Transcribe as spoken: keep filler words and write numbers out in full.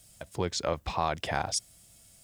Netflix of podcasts.